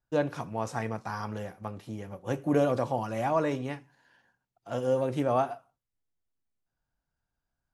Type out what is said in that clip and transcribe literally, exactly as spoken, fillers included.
เพื่อนขับมอไซค์มาตามเลยอะบางทีอะแบบ เฮ้ย กูเดินออกจากหอแล้ว อะไรอย่างเงี้ย เออ บางทีแบบว่า